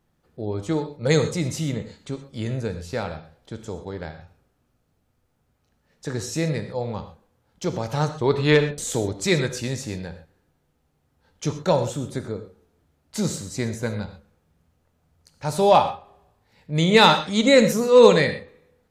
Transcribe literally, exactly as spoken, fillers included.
我就没有进气呢，就隐忍下来，就走回来了。这个仙人翁啊，就把他昨天所见的情形呢，就告诉这个智死先生了。他说啊，你呀、啊、一念之恶呢，